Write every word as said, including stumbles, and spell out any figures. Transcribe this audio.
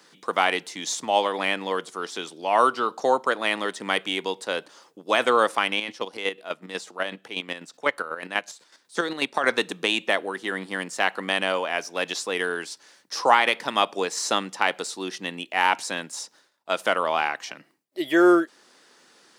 provided to smaller landlords versus larger corporate landlords who might be able to weather a financial hit of missed rent payments quicker. And that's certainly part of the debate that we're hearing here in Sacramento as legislators try to come up with some type of solution in the absence of federal action. You're